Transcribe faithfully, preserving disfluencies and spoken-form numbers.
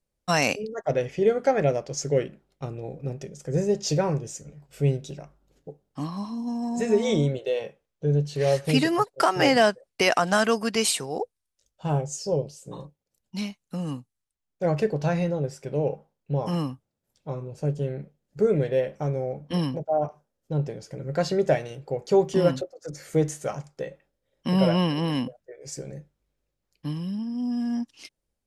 はい。その中でフィルムカメラだとすごい、あの、なんていうんですか、全然違うんですよね、雰囲気が。あ全然いい意味あ。で、全然違う雰フィ囲気がルムカメラっあるので。てアナログでしょ？はい、そうですあ、ね。ね、うん、だから結構大変なんですけど、まうん、あ、あの、最近、ブームで、あの、うん、また、なんていうんですかね、昔みたいに、こう、供給がちうん、ょっとずつ増えつつあって、うん、だから、やっぱりうん、うん。安くなってるんですよね。うーん。